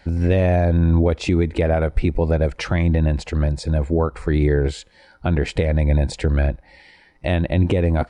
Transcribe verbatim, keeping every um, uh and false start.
than what you would get out of people that have trained in instruments and have worked for years understanding an instrument and, and getting a